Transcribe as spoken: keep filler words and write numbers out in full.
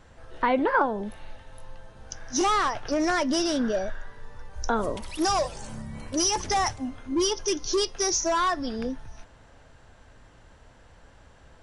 I know. Yeah, you're not getting it. Oh. No, we have to, we have to keep this lobby.